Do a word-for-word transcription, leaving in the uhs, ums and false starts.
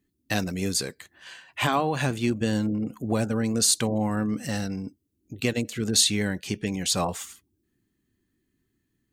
and the music. How have you been weathering the storm and getting through this year and keeping yourself